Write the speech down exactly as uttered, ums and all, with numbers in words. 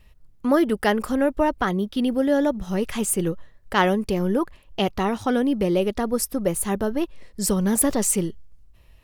মই দোকানখনৰ পৰা পানী কিনিবলৈ অলপ ভয় খাইছিলোঁ কাৰণ তেওঁলোক এটাৰ সলনি বেলেগ এটা বস্তু বেচাৰ বাবে জনাজাত আছিল।